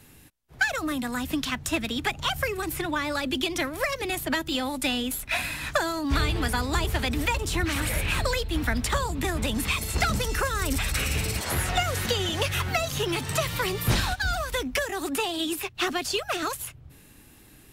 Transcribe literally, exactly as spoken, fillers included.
I don't mind a life in captivity, but every once in a while I begin to reminisce about the old days. Oh, mine was a life of adventure, Mouse. Leaping from tall buildings, stopping crime, snow skiing, making a difference. Oh, the good old days. How about you, Mouse?